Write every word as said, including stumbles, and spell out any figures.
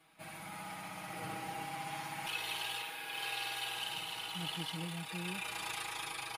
आगे चले जाते हुए